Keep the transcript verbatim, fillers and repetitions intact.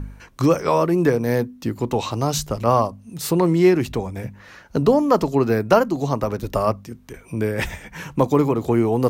具合が悪いんだよねっていうことを話したら、その見える人がね、どんなところで誰とご飯食べてたって言って、で、まあこれこれこういう女